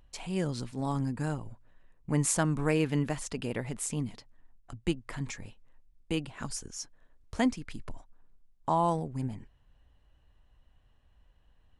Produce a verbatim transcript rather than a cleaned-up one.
Tales of long ago, when some brave investigator had seen it. A big country, big houses, plenty people, all women.